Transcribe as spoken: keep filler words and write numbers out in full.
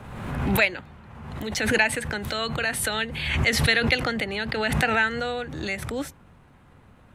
Bueno, muchas gracias con todo corazón. Espero que el contenido que voy a estar dando les guste.